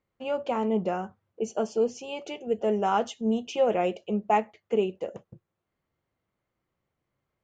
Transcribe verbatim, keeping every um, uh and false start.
Ontario, Canada is associated with a large meteorite impact crater.